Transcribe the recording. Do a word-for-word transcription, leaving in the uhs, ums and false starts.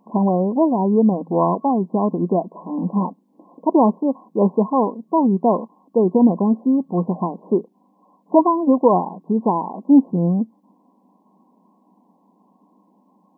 成为未来与美国外交的一个常态。他表示，有时候斗一斗对中美关系不是坏事，双方如果及早进行